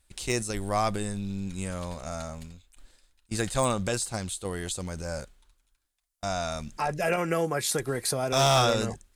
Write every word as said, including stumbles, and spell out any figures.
kids like Robin, you know, um, he's like telling a bedtime story or something like that. Um, I I don't know much Slick Rick, so I don't, uh, I don't know.